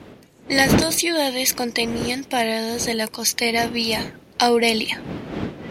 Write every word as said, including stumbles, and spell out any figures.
Las dos ciudades contenían paradas de la costera vía Aurelia.